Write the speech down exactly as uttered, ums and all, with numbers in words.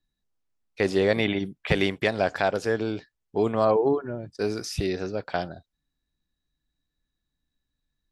que llegan y lim- que limpian la cárcel uno a uno. Entonces, sí, esa es bacana.